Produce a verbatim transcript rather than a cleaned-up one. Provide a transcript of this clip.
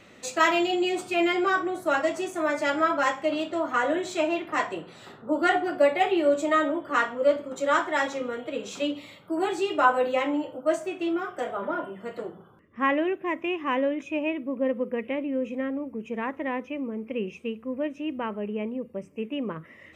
નમસ્કાર N N news ચેનલમાં આપનું સ્વાગત છે। સમાચારમાં વાત કરીએ તો હાલોલ શહેર ખાતે ભૂગર્ભ ગટર યોજનાનું ખાતમુહૂર્ત ગુજરાત રાજ્યમંત્રી શ્રી કુંવરજી બાવળિયાની ઉપસ્થિતિમાં કરવામાં આવ્યું હતું। હાલોલ ખાતે હાલોલ શહેર ભૂગર્ભ ગટર યોજનાનું ગુજરાત રાજ્યમંત્રી શ્રી કુંવરજી બાવળિયાની ઉપસ્થિતિમાં